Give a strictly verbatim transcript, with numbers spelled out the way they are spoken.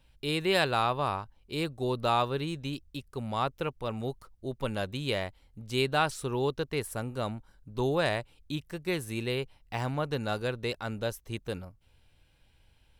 एह्‌दे अलावा एह् गोदावरी दी इकमात्र प्रमुख उप-नदी ऐ जेह्‌दा स्रोत ते संगम दोऐ इक गै जिले, अहमदनगर, दे अंदर स्थित न।